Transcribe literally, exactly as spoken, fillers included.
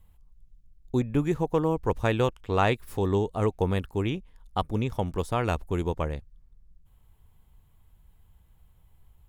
উদ্যোগীসকলৰ প্ৰফাইলত like, follow আৰু comment কৰি আপুনি সম্প্ৰচাৰ লাভ কৰিব পাৰে।